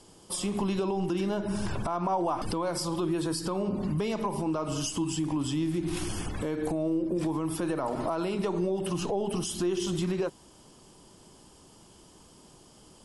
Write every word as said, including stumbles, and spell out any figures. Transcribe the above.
cinco liga Londrina a Mauá. Então essas rodovias já estão bem aprofundados os estudos, inclusive é, com o governo federal, além de alguns outros, outros trechos de ligação.